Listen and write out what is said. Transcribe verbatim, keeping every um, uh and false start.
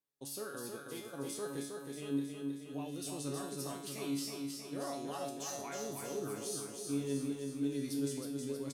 Federal Circuit, and, and while this was an Arkansas case, there are a lot of tribal voters in, in many of these Midwest